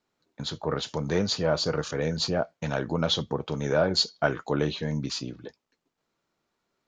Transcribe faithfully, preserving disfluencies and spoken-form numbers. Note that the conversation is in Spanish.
En su correspondencia hace referencia en algunas oportunidades al Colegio Invisible.